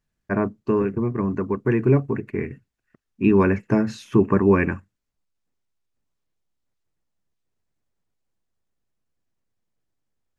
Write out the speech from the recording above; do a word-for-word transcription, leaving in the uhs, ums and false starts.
para todo el que me pregunte por película porque igual está súper buena.